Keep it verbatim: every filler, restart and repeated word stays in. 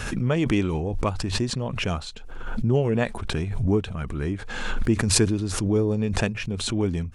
It may be law, but it is not just, nor in equity would, I believe, be considered as the will and intention of Sir William.